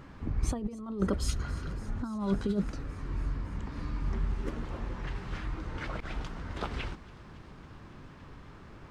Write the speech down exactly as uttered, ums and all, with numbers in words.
صايبين من القبص ها والله بجد.